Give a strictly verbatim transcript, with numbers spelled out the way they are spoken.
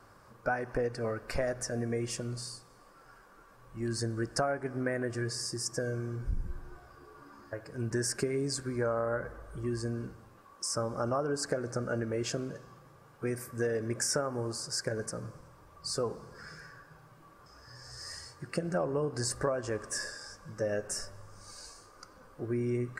biped or cat animations using retarget manager system. Like in this case, we are using some another skeleton animation with the Mixamo skeleton. So you can download this project that we